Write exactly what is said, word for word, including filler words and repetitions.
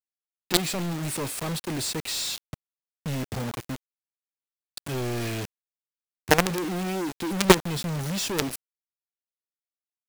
Det er ikke sådan, vi får fremstillet sex i pornografi. Øh, porno det er ude, det er udelukkende sådan visuelt